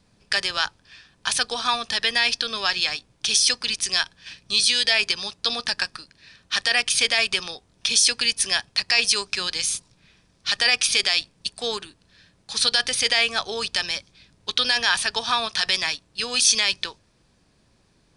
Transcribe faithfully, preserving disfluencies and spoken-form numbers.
家では朝ごはんを食べない人の割合、欠食率がにじゅう代で最も高く、働き世代でも欠食率が高い状況です。働き世代イコール子育て世代が多いため、大人が朝ごはんを食べない、用意しないと